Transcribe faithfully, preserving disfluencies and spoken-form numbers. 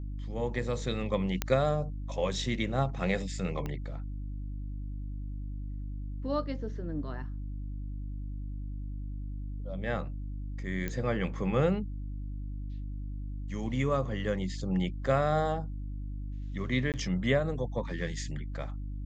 부엌에서 쓰는 겁니까? 거실이나 방에서 쓰는 겁니까? 부엌에서 쓰는 거야. 그러면 그 생활용품은 요리와 관련이 있습니까? 요리를 준비하는 것과 관련이 있습니까?